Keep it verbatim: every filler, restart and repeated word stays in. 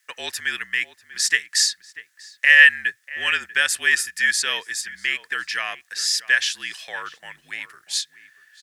ultimately to make mistakes. And one of the best ways to do so is to make their job especially hard on waivers.